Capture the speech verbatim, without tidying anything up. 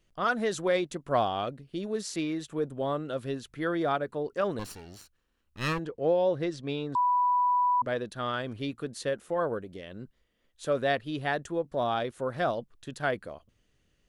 On his way to Prague, he was seized with one of his periodical illnesses, and all his means by the time he could set forward again, so that he had to apply for help to Tycho.